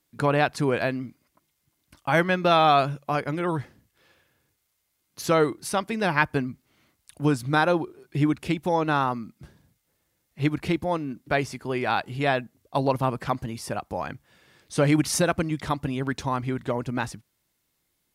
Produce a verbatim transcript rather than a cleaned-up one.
got out to it. And I remember I, I'm going to... So something that happened was Matto, he would keep on... Um, he would keep on basically... Uh, he had a lot of other companies set up by him. So he would set up a new company every time he would go into massive